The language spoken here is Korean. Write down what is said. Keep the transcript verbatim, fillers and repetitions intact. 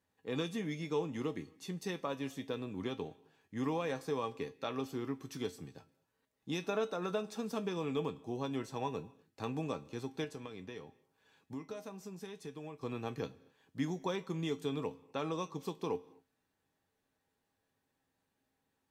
에너지 위기가 온 유럽이 침체에 빠질 수 있다는 우려도 유로화 약세와 함께 달러 수요를 부추겼습니다. 이에 따라 달러당 천삼백 원을 넘은 고환율 상황은 당분간 계속될 전망인데요. 물가 상승세에 제동을 거는 한편 미국과의 금리 역전으로 달러가 급속도로